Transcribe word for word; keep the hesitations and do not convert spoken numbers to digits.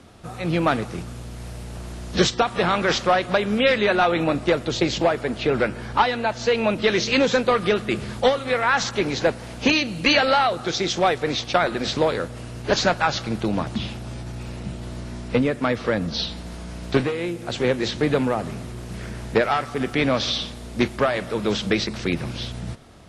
in humanity. To stop the hunger strike by merely allowing Montiel to see his wife and children. I am not saying Montiel is innocent or guilty. All we are asking is that he be allowed to see his wife and his child and his lawyer. That's not asking too much. And yet, my friends, today, as we have this freedom rally, there are Filipinos deprived of those basic freedoms.